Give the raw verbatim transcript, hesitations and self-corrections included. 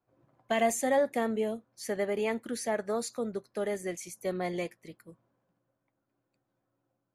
Para hacer el cambio, se deberían cruzar dos conductores del sistema eléctrico.